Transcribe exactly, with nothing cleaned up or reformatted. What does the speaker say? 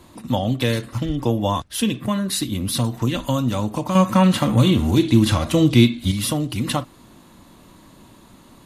網嘅通告話，孫力軍涉嫌受賄一案由國家監察委員會調查終結，移送檢察。